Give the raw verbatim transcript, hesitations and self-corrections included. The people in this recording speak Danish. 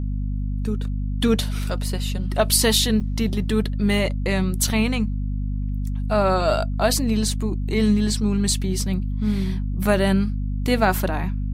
Dut. Dut. Obsession. Obsession, diddly dut, med øhm, træning. Og også en lille, spu- en lille smule med spisning. Mm. Hvordan det var for dig?